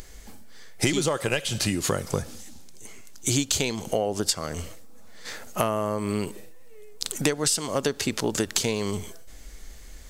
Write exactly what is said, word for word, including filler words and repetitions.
He, he was our connection to you, frankly. He came all the time. Um, there were some other people that came